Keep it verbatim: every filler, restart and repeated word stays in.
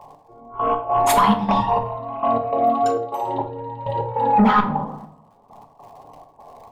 Finally. Now.